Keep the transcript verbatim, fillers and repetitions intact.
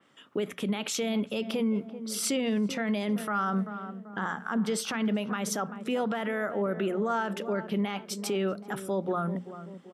with connection, it can soon turn in from, uh, I'm just trying to make myself feel better or be loved or connect to a full-blown